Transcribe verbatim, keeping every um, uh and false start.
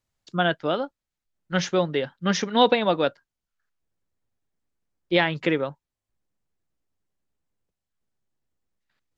Semana toda. Não choveu um dia. Não, chove... não apanhei uma gota. E é incrível.